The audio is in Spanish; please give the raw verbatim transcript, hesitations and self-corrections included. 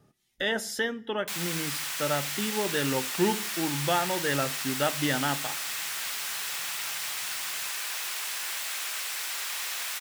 Es centro administrativo del ókrug urbano de la ciudad de Anapa.